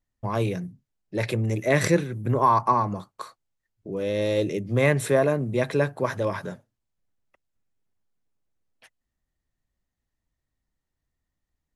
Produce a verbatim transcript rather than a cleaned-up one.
معين، لكن من الآخر بنقع أعمق، والإدمان فعلا بياكلك واحدة واحدة.